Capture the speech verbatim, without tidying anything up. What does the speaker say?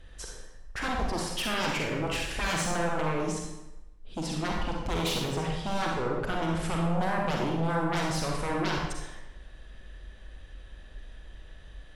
Trumpeter's charger, which flies nowadays, his reputation as a hero coming from nobody, no once or for what.